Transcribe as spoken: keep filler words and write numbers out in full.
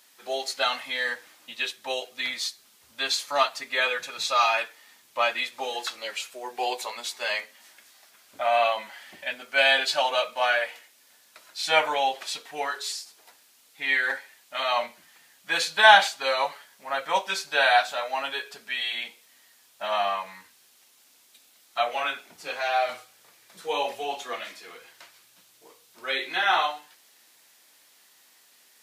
The bolts down here, you just bolt these this front together to the side by these bolts, and there's four bolts on this thing. Um, and the bed is held up by several supports here. Um, this dash, though, when I built this dash, I wanted it to be, um, I wanted to have twelve volts running to it. Right now,